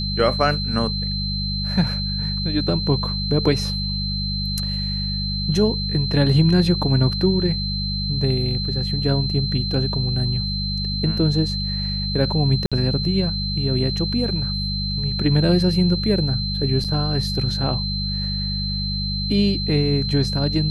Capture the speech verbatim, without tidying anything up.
Yo afán no tengo. No, yo tampoco. Vea pues. Yo entré al gimnasio como en octubre de, pues hace un, ya un tiempito, hace como un año. Entonces era como mi tercer día y había hecho pierna. Mi primera vez haciendo pierna. O sea, yo estaba destrozado. Y eh, yo estaba yendo